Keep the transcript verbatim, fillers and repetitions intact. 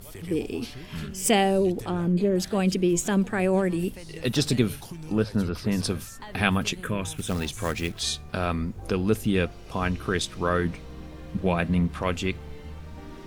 be. So um, there's going to be some priority. Just to give listeners a sense of how much it costs for some of these projects, um, the Lithia Pinecrest Road widening project